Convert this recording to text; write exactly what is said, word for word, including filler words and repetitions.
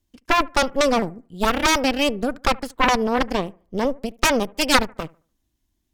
Chit fund ಕಂಪ್ನಿಗಳು ಎರ್ರ berry ದುಡ್ಡು ಕಟ್ಟಿಸ್ಕೊಳ್ಳೋದು ನೋಡಿದ್ರೆ ನಂಗೆ ಪಿತ್ತ ನೆತ್ತಿಗೆ ಇರುತ್ತೆ.